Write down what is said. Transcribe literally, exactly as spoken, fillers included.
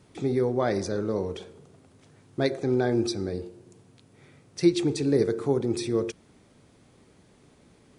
Teach me your ways, O Lord. Make them known to me. Teach me to live according to your truth.